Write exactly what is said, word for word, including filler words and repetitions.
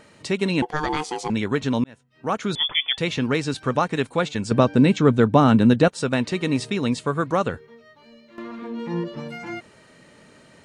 Antigone and Peloponnesus in the original myth, Rahtru's reputation raises provocative questions about the nature of their bond and the depths of Antigone's feelings for her brother.